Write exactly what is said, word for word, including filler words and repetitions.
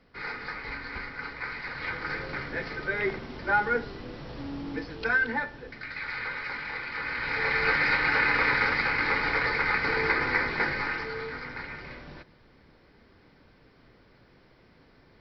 Next to very glamorous, Missus Van Heflin.